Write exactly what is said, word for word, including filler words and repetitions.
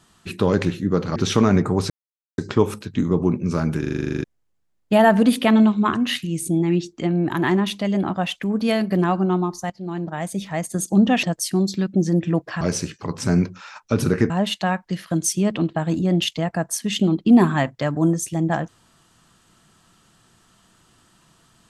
deutlich über drei. Das ist schon eine große Kluft, die überwunden sein will. Ja, da würde ich gerne nochmal anschließen, nämlich ähm, an einer Stelle in eurer Studie, genau genommen auf Seite neununddreißig, heißt es, Unterstationslücken sind lokal dreißig Prozent. Also da gibt es stark differenziert und variieren stärker zwischen und innerhalb der Bundesländer als